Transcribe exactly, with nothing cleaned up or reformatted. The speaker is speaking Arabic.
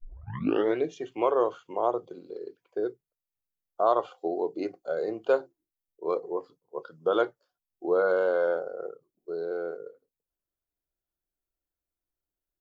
أنا نفسي في مرّة في معرض ال الكتاب أعرف هو بيبقى إمتى و واخ واخد بالك، و و